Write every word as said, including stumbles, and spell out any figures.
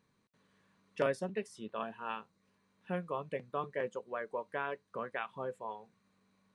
在新的時代下，香港定當繼續為國家改革開放